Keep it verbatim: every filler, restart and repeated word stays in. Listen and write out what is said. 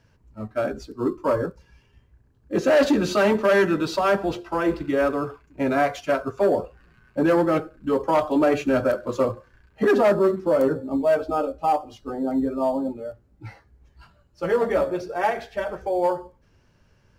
Okay, it's a group prayer. It's actually the same prayer the disciples prayed together in Acts chapter four. And then we're going to do a proclamation after that. So here's our group prayer. I'm glad it's not at the top of the screen. I can get it all in there. So here we go. This is Acts chapter four,